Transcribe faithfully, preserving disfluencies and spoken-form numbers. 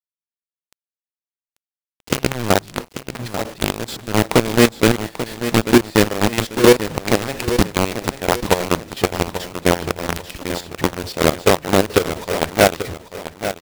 infatti adesso per quel momento in cui siamo visto che non è che dimentica la cosa, diciamo, discutiamo spesso più pensare, però molto è ancora carica.